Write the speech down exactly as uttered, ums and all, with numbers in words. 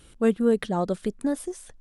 where do your cloud of witnesses?